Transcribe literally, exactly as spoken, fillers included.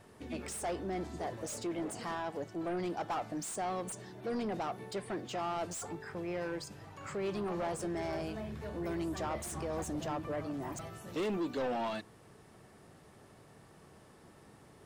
excitement that the students have with learning about themselves, learning about different jobs and careers, creating a resume, learning job skills and job readiness. Then we go on